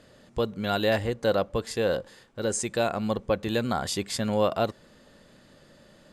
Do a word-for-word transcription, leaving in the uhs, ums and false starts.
पद मिळाले आहे, तर अपक्ष रसिका अमर पाटील यांना शिक्षण व अर्थ